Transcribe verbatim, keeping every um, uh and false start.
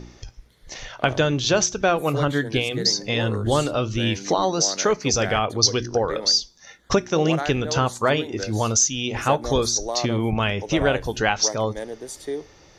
I've done just about one hundred games, and one of the flawless trophies I got was with Boros. Click the link in the top right if you want to see how close to my theoretical draft skeleton.